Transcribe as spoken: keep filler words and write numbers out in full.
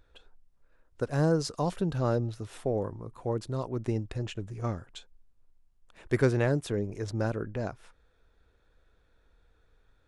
that as oftentimes the form accords not with the intention of the art, because in answering is matter deaf,